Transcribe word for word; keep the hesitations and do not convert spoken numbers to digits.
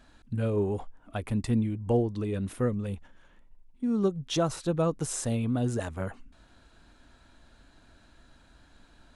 "No," I continued boldly and firmly. "You look just about the same as ever."